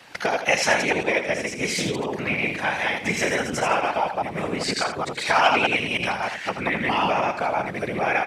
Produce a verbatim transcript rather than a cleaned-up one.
ऐसा ये हो गया जैसे किसी लोग ने लिखा है जिसे संसार का अपने भविष्य का कुछ ख्याल ही नहीं था, अपने माँ बाप का, अपने परिवार